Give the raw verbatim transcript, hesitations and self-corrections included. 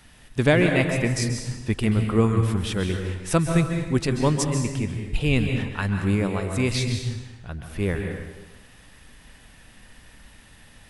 The very next instant there came a groan from Shirley, something which at once indicated pain and realization and fear.